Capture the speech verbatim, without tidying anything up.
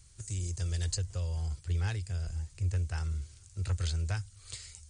i també en el sector primari que, que intentam representar.